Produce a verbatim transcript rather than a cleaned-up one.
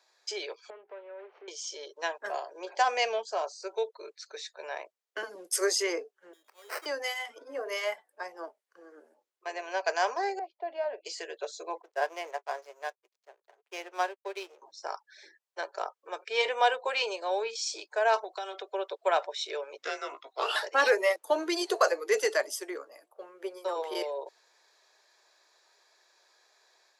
しいよ。本当に美味しいし、なんか見た目もさ、すごく美しくない？うん、美しい。うん、美味しいよね。いいよね。ああいうの。うん。まあでもなんか名前が一人歩きするとすごく残念な感じになってきちゃうじゃん。ピエール・マルコリーニもさ、なんか、まあ、ピエール・マルコリーニが美味しいから他のところとコラボしようみたいなのとかあったり。あるね。コンビニとかでも出てたりするよね。コンビニのピエール。